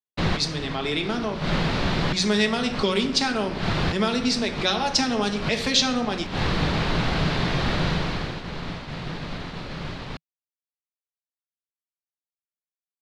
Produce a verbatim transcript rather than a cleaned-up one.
by sme nemali Rimanov, by sme nemali Korinťanov, nemali by sme Galaťanov, ani Efešanom, ani...